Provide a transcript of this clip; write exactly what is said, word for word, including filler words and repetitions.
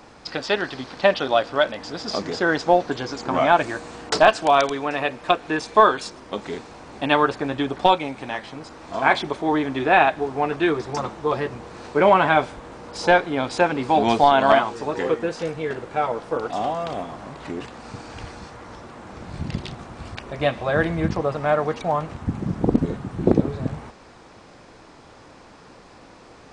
considered to be potentially life-threatening. So this is okay. some serious voltage as it's coming right. out of here. That's why we went ahead and cut this first. Okay. And then we're just going to do the plug-in connections. Oh. Actually, before we even do that, what we want to do is we want to go ahead and we don't want to have se you know seventy volts Most flying around. around. So let's okay. put this in here to the power first. Ah, okay. Again, polarity mutual, doesn't matter which one.